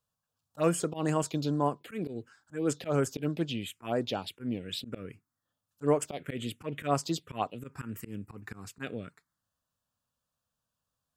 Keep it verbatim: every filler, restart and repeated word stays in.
The hosts are Barney Hoskins and Mark Pringle, and it was co-hosted and produced by Jasper Meuris and Bowie. The Rocks Back Pages podcast is part of the Pantheon Podcast Network.